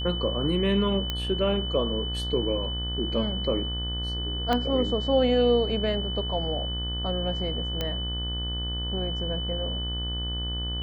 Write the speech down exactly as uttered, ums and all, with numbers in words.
なんかアニメの主題歌の人が歌ったりする、うん、あ、そうそう、そういうイベントとかもあるらしいですね。クイズだけど。